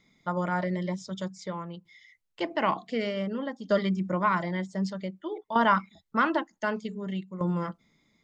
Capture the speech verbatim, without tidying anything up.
lavorare nelle associazioni, che però che nulla ti toglie di provare, nel senso che tu ora manda tanti curriculum,